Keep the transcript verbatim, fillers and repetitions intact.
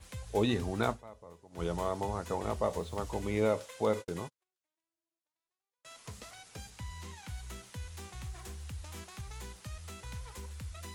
Oye, es una papa, como llamábamos acá, una papa, es una comida fuerte, ¿no?